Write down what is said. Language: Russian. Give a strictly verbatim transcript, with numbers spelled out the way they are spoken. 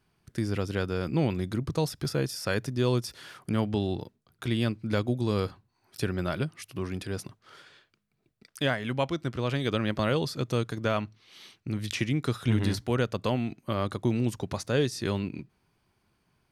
ты из разряда... Ну, он игры пытался писать, сайты делать. У него был клиент для Гугла в терминале, что тоже интересно. И, а, и любопытное приложение, которое мне понравилось, это когда на вечеринках mm-hmm. люди спорят о том, какую музыку поставить, и он